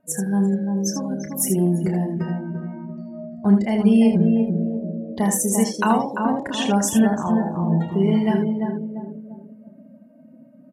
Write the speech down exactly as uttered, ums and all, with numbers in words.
zurückziehen können und erleben, dass sie sich auch mit geschlossenen Augen bilden